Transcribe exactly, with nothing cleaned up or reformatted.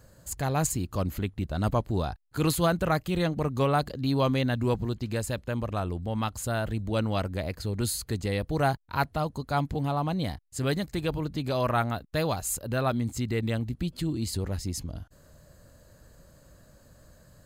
eskalasi konflik di tanah Papua. Kerusuhan terakhir yang bergolak di Wamena dua puluh tiga September lalu memaksa ribuan warga eksodus ke Jayapura atau ke kampung halamannya. Sebanyak tiga puluh tiga orang tewas dalam insiden yang dipicu isu rasisme.